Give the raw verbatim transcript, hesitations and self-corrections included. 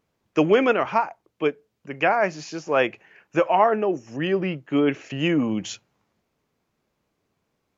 the women are hot, but the guys, it's just like there are no really good feuds